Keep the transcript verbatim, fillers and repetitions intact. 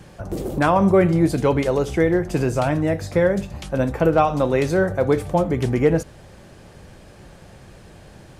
Now I'm going to use Adobe Illustrator to design the X-Carriage and then cut it out in the laser, at which point we can begin